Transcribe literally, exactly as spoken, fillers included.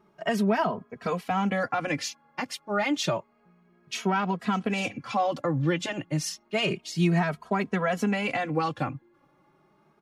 as well, the co-founder of an ex- experiential travel company called Origin Escapes. You have quite the resume, and welcome.